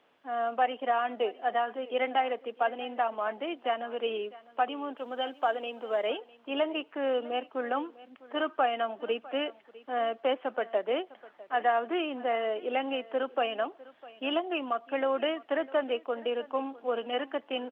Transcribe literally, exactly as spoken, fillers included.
வருகிற ஆண்டு, அதாவது இரண்டாயிரத்தி பதினைந்தாம் ஆண்டு ஜனவரி பதிமூன்று முதல் பதினைந்து வரை இலங்கைக்கு மேற்கொள்ளும் திருப்பயணம் குறித்து பேசப்பட்டது. அதாவது இந்த இலங்கை திருப்பயணம் இலங்கை மக்களோடு திருத்தந்தை கொண்டிருக்கும் ஒரு நெருக்கத்தின்